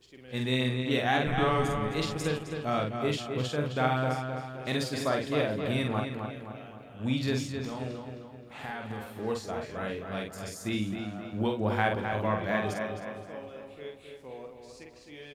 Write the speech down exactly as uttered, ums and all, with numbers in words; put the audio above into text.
And then yeah, Adam goes, and Ish, uh, Ish, Ishmael dies, and it's just like yeah, again, like we just don't have the foresight, right? Like to see what will happen of our baddest.